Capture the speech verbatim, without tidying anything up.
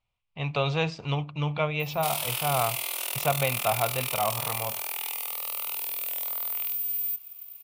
Entonces nun- nunca vi esa, esa, esas ventajas del trabajo remoto.